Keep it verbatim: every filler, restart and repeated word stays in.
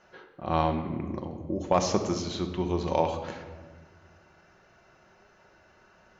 Ähm, Hochwasser, das ist ja durchaus auch